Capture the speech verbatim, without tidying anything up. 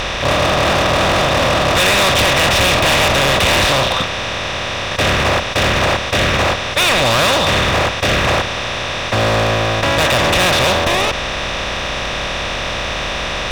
Let me go check and see if I got the castle. Meanwhile, back at the castle.